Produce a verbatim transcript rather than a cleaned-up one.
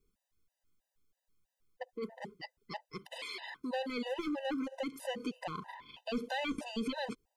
Bueno, luego de la fruta exótica, esta decidísima